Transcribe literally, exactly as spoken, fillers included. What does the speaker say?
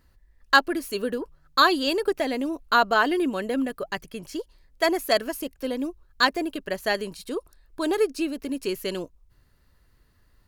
అప్పుడు శివుడు ఆ ఏనుగు తలను ఆ బాలుని మొండెంనకు అతికించి తన సర్వశక్తులను అతనికి ప్రసాదించుచు పునరుజ్జీవితుని చేసెను.